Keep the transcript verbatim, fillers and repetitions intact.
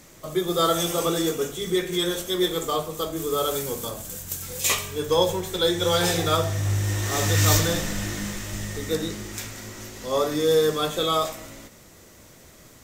अब भी गुजारा नहीं होता, भले ये बच्ची बैठी है इसके भी अगर दास होता तब भी गुजारा नहीं होता। ये दो सूट सिलाई करवाए हैं जनाब आपके सामने, ठीक है जी। और ये माशाल्लाह